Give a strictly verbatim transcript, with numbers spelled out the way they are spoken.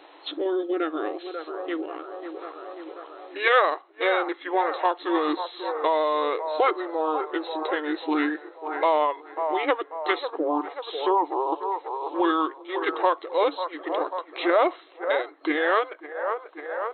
or whatever else you want. Yeah, and if you want to talk to us uh, slightly more instantaneously, um, we have a Discord server where you can talk to us, you can talk to Jeff and Dan,